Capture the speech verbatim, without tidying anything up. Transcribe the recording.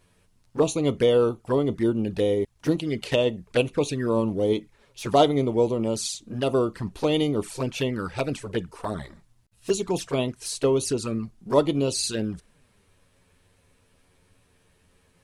Wrestling a bear, growing a beard in a day, drinking a keg, bench pressing your own weight, surviving in the wilderness, never complaining or flinching or, heavens forbid, crying. Physical strength, stoicism, ruggedness, and